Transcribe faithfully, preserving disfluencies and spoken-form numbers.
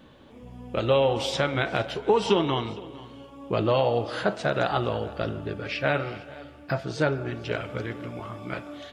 ولا سمعت اذن ولا خطر علی قلب بشر افضل من جعفر ابن محمد.